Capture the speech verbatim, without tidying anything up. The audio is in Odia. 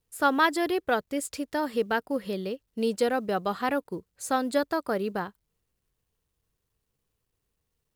ସମାଜରେ ପ୍ରତିଷ୍ଠିତ ହେବାକୁ ହେଲେ ନିଜର ବ୍ୟବହାରକୁ ସଂଯତ କରିବା ।